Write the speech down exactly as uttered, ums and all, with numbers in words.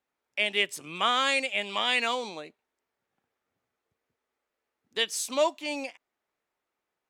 and it's mine and mine only, that smoking